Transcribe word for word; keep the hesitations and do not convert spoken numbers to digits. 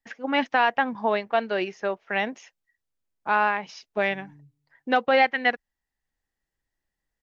Es que como yo estaba tan joven cuando hizo Friends, ay, bueno, Sí. no podía tener